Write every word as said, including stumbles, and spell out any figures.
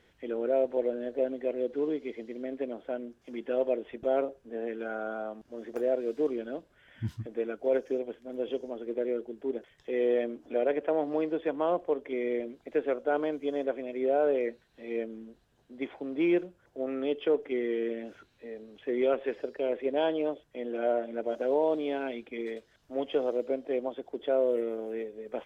elaborado por la Unidad Académica de Río Turbio y que gentilmente nos han invitado a participar desde la Municipalidad de Río Turbio, ¿no? De la cual estoy representando yo como secretario de Cultura. Eh, la verdad que estamos muy entusiasmados porque este certamen tiene la finalidad de eh, difundir un hecho que eh, se dio hace cerca de cien años en la, en la Patagonia y que muchos de repente hemos escuchado de, de, de